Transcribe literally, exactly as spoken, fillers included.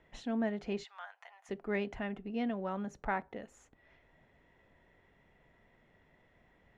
National Meditation Month, and it's a great time to begin a wellness practice.